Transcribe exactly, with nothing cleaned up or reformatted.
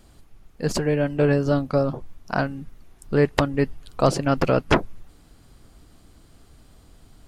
studied under his uncle and late Pandit Kasinath Rath.